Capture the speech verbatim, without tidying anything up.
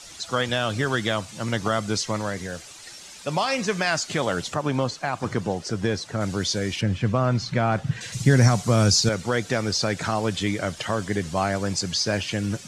right now. Here we go. I'm going to grab this one right here. The Minds of Mass Killer. It's probably most applicable to this conversation. Siobhan Scott here to help us uh, break down the psychology of targeted violence, obsession,